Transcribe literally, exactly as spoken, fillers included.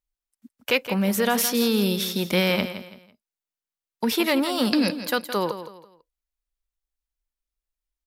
結構珍しい日で、お昼にちょっと